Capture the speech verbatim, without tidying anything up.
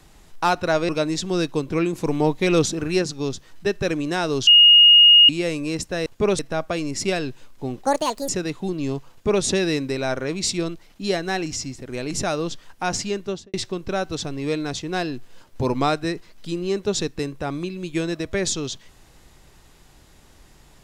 A través del organismo de control informó que los riesgos determinados en esta etapa inicial con corte al quince de junio proceden de la revisión y análisis realizados a ciento seis contratos a nivel nacional por más de quinientos setenta mil millones de pesos